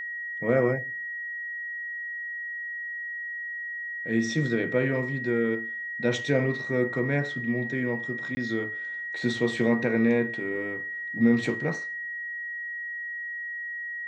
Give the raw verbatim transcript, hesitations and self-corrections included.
Ouais, ouais. Et ici, vous n'avez pas eu envie de d'acheter un autre euh, commerce ou de monter une entreprise, euh, que ce soit sur Internet, euh, ou même sur place?